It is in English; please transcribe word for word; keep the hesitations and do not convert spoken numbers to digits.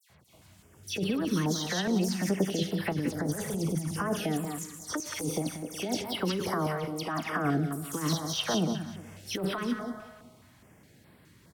If you would like strong news certification credits for listening to this podcast, please visit getjoypower.com slash strong. You'll find